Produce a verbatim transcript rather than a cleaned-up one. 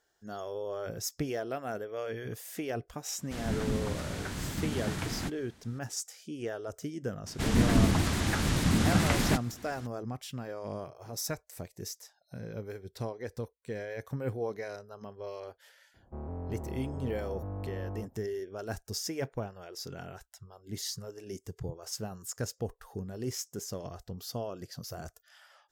och spelarna, det var ju felpassningar och felbeslut mest hela tiden. Alltså det var en av de sämsta N H L-matcherna jag har sett faktiskt överhuvudtaget. Och jag kommer ihåg när man var lite yngre och det inte var lätt att se på N H L sådär, att man lyssnade lite på vad svenska sportjournalister sa, att de sa liksom så här att